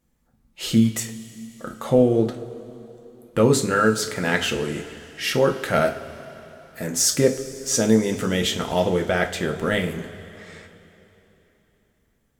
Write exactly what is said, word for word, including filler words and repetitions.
heat or cold, those nerves can actually shortcut and skip sending the information all the way back to your brain